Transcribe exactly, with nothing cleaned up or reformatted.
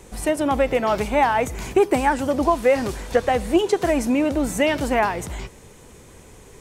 novecentos e noventa e nove reais e tem a ajuda do governo de até vinte e três mil e duzentos reais.